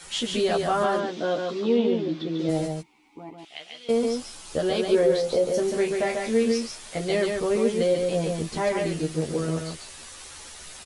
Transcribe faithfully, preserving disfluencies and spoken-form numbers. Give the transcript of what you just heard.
should be a bond of community between them. As it is, the laborers in some great factories and their employers live in entirely different worlds.